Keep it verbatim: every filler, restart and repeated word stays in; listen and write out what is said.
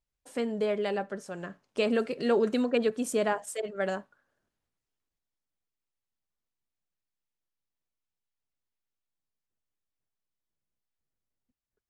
ofenderle a la persona, que es lo que, lo último que yo quisiera hacer, ¿verdad?